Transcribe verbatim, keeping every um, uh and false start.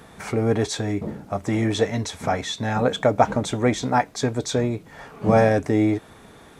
fluidity of the user interface. Now let's go back onto recent activity where the